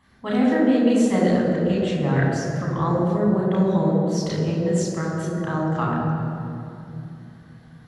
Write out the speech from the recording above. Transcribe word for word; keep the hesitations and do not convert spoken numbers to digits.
Whatever may be said of the patriarchs, from Oliver Wendell Holmes to Amos Brunson Alcott,